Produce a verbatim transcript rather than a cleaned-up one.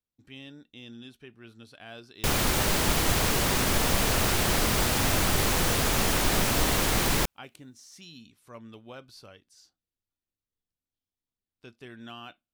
been in newspaper business as a I can see from the websites that they're not